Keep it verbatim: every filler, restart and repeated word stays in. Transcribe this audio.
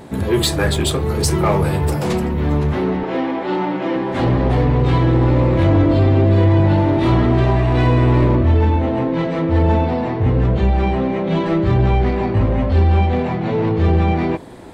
Yksinäisyys on kaikista kauheinta.